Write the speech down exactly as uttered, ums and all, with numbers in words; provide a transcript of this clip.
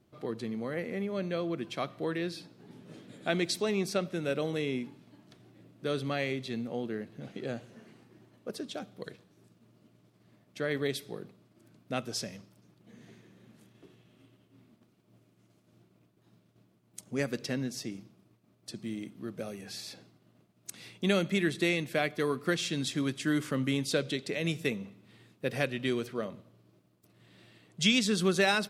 chalkboards anymore. Anyone know what a chalkboard is? I'm explaining something that only those my age and older. Yeah. What's a chalkboard? Dry erase board. Not the same. We have a tendency to be rebellious. You know, in Peter's day, in fact, there were Christians who withdrew from being subject to anything that had to do with Rome. Jesus was asked